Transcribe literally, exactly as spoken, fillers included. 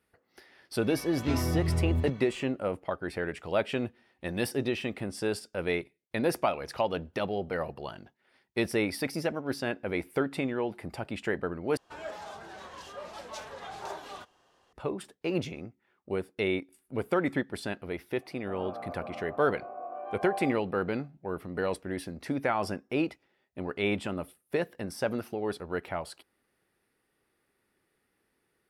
So this is the sixteenth edition of Parker's Heritage Collection, and this edition consists of a, and this, by the way, it's called a double barrel blend. It's a sixty-seven percent of a thirteen-year-old Kentucky straight bourbon whiskey, post-aging with a with thirty-three percent of a fifteen-year-old Kentucky straight bourbon. The thirteen-year-old bourbon were from barrels produced in two thousand eight and were aged on the fifth and seventh floors of Rick House.